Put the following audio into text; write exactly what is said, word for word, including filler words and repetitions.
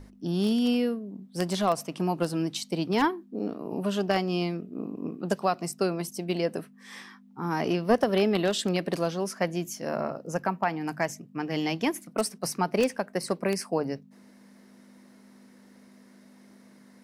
И задержалась таким образом на четыре дня в ожидании адекватной стоимости билетов. И в это время Леша мне предложил сходить за компанию на кастинг в модельное агентство, просто посмотреть, как это все происходит.